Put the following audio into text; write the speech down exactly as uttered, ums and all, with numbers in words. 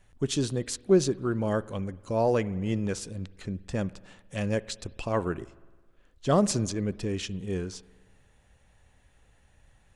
which is an exquisite remark on the galling meanness and contempt annexed to poverty. Johnson's imitation is,